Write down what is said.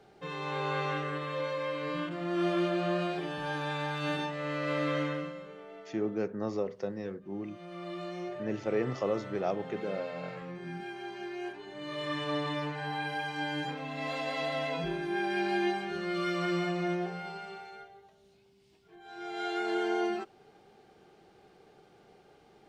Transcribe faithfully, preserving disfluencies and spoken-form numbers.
في وجهة نظر تانية بتقول إن الفريقين خلاص بيلعبوا كده